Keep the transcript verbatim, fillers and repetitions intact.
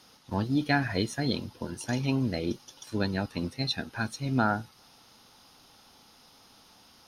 我依家喺西營盤西興里，附近有停車場泊車嗎